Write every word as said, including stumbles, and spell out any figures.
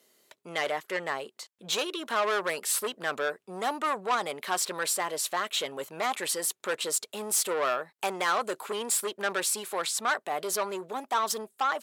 Night after night, J D Power ranks Sleep Number number one in customer satisfaction with mattresses purchased in-store. And now the Queen Sleep Number C four Smart Bed is only one thousand five